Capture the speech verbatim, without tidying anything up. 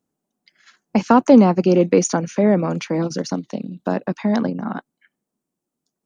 I thought they navigated based on pheromone trails or something, but apparently not.